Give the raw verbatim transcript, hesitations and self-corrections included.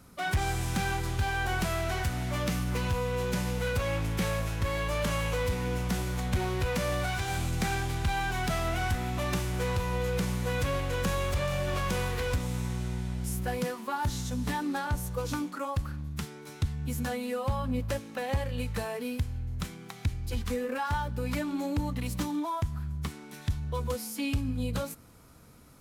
Стає важчим для нас кожен крок, і знайомі тепер лікарі. Тільки радує мудрість думок об осінній дозі.